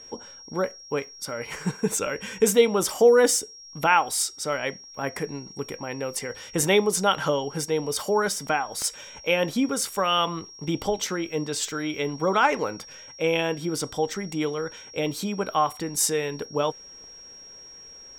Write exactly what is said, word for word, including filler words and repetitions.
Right, wait, sorry, sorry. His name was Horace Vouse. Sorry, I, I couldn't look at my notes here. His name was not Ho. His name was Horace Vouse. And he was from the poultry industry in Rhode Island. And he was a poultry dealer. And he would often send, well,